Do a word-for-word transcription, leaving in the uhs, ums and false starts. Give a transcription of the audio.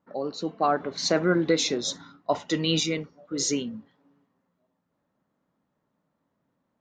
also part of several dishes of Tunisian cuisine.